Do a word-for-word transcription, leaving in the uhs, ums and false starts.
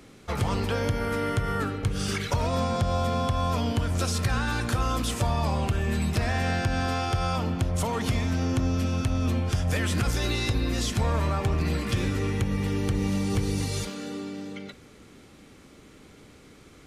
I wonder, oh, if the sky comes falling down for you, there's nothing in this world I wouldn't do.